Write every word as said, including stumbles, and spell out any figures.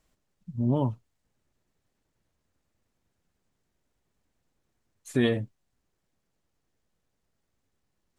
Oh, sí.